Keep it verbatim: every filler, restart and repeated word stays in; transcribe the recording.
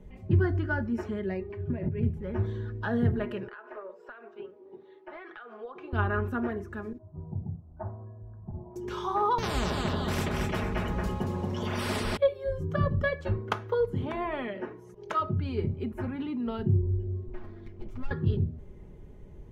If I take out this hair, like my braids, then I'll have like an afro or something. Then I'm walking around, someone is coming. Stop! Can you stop touching people's hair? Stop it. It's really not, it's not it.